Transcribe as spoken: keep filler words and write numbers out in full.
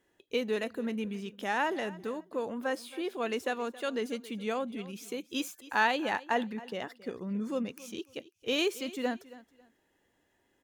Et de la comédie musicale. Donc, on va suivre les aventures des étudiants du lycée East High à Albuquerque, au Nouveau-Mexique. Et c'est une int-